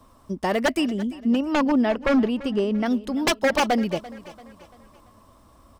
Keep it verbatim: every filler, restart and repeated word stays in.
ತರಗತಿಲಿ ನಿಮ್ ಮಗು ನಡ್ಕೊಂಡ್ ರೀತಿಗೆ ನಂಗ್ ತುಂಬಾ ಕೋಪ ಬಂದಿದೆ.